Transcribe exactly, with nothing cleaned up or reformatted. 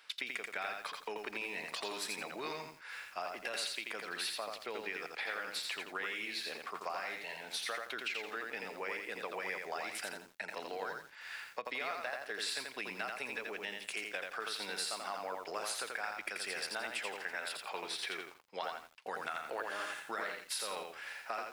speak of God opening and closing a womb. Uh, it does speak of the responsibility of the parents to raise and provide and instruct their children in the way in the way of life and, and the Lord. But beyond that, there's simply nothing that would indicate that person is somehow more blessed of God because he has nine children as opposed to one or none. Or none. Right. So uh,